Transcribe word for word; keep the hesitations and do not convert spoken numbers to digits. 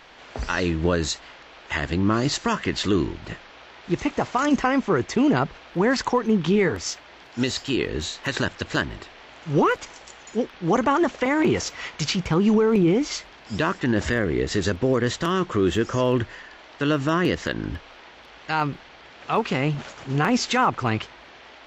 I was having my sprockets lubed. You picked a fine time for a tune-up. Where's Courtney Gears? Miss Gears has left the planet. What? W what about Nefarious? Did she tell you where he is? Doctor Nefarious is aboard a star cruiser called the Leviathan. Um, okay. Nice job, Clank.